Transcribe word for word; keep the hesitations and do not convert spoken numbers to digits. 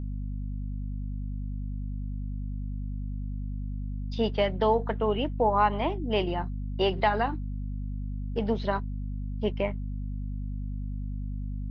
ठीक है, दो कटोरी पोहा हमने ले लिया, एक डाला, ये दूसरा, ठीक है।